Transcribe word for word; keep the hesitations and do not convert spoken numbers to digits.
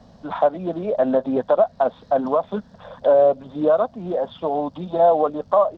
الحريري الذي يترأس الوفد بزيارته السعودية ولقاء